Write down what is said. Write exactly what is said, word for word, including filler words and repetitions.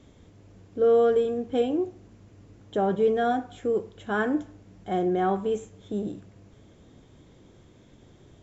Loh Lik Peng Georgette Chen and Mavis Hee